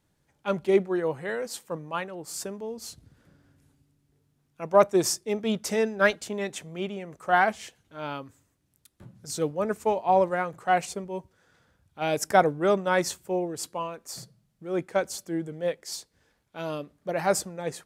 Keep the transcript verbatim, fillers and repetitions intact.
I'm Gabriel Harris from Meinl Cymbals. I brought this M B ten nineteen inch medium crash. Um, it's a wonderful all-around crash cymbal. Uh, it's got a real nice full response, really cuts through the mix, um, but it has some nice